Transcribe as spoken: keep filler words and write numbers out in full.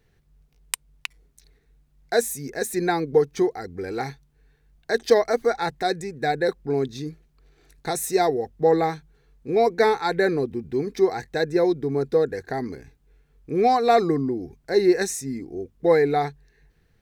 Esi esi nam gbɔ tso agble la, etsɔ eƒe atadi da ɖe kplɔ̃ dzi. Kasia wòkpɔ la, ŋɔ gã aɖe nɔ dodom tso atadiawo dometɔ ɖeka me. Ŋɔ la lolo eye esi wòkpɔe la,